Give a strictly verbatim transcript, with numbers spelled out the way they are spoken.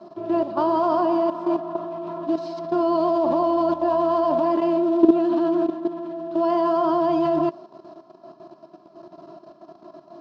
प्रधायते दुष्टो होता हरिण्यः त्वया